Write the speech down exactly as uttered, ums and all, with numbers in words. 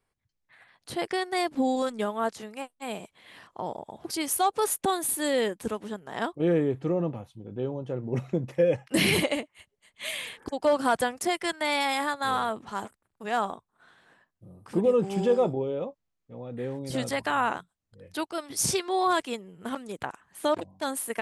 최근에 본 영화 중에 어, 혹시 서브스턴스 들어보셨나요? 예, 예, 들어는 봤습니다. 내용은 잘 모르는데, 네. 그거 가장 최근에 예. 하나 봤고요. 어, 그거는 주제가 그리고 뭐예요? 영화 내용이나 뭐, 주제가 예. 조금 심오하긴 합니다. 어, 서브스턴스가